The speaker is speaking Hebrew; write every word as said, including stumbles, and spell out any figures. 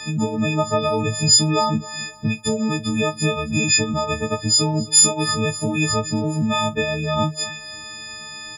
גורמי מחלה ולחיסולם, ניתור מדויק ורגיל של מערכת החיסון, צורך רפואי חשוב, מה הבעיה?